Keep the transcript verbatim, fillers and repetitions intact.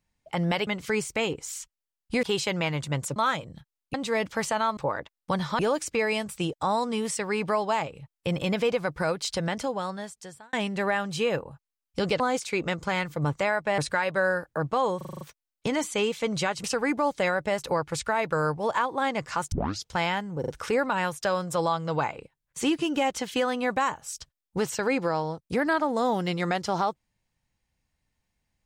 and medicament-free space. Your vacation management's line. one hundred percent on board. one hundred You'll experience the all-new Cerebral Way, an innovative approach to mental wellness designed around you. You'll get a personalized treatment plan from a therapist, prescriber, or both in a safe and judged cerebral therapist or prescriber will outline a customized plan with clear milestones along the way, so you can get to feeling your best. With Cerebral, you're not alone in your mental health